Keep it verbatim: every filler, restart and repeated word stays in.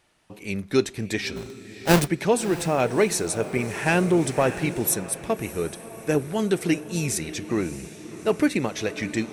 in good condition. And because retired racers have been handled by people since puppyhood, they're wonderfully easy to groom. They'll pretty much let you do